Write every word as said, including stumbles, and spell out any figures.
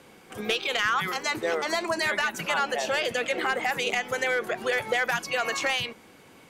making out, were, and then were, and then when they're about to get on the train, they're getting hot and heavy, and when they were they're about to get on the train,